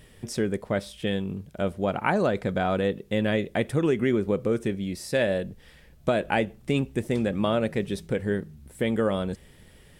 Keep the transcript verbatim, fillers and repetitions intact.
answer the question of what I like about it. And I, I totally agree with what both of you said. But I think the thing that Monica just put her finger on is